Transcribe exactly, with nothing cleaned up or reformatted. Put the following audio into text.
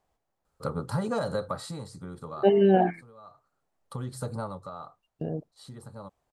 だけど大概はやっぱ支援してくれる人が、うん、それは取引先なのか、仕入れ先なのか、